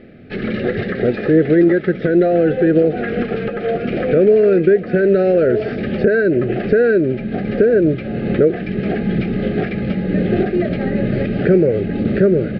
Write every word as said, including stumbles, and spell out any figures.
Let's see if we can get to ten dollars, people. Come on, big ten dollars. ten, ten, ten. Nope. Come on, come on.